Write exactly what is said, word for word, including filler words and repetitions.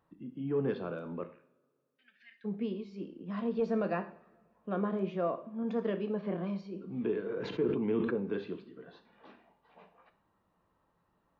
I, i on és ara en Bernat? Han ofert un pis i ara hi és amagat. La mare i jo no ens atrevim a fer res i... Bé, espera't un minut que endreci els llibres.